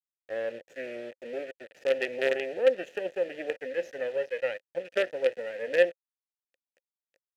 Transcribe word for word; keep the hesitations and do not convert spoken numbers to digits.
and he moved it to Sunday morning. Wanted to show somebody he wasn't missing on Wednesday night. Come to church on Wednesday night. Amen.